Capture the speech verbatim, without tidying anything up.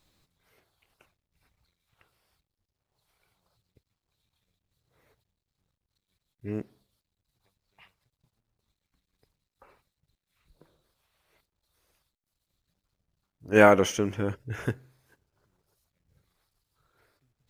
Hm. Ja, das stimmt, ja.